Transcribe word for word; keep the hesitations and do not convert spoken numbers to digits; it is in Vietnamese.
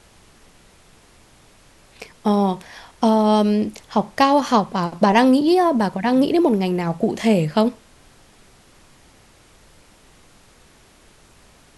Ờ, ờm, học cao học à? Bà đang nghĩ bà có đang nghĩ đến một ngành nào cụ thể không?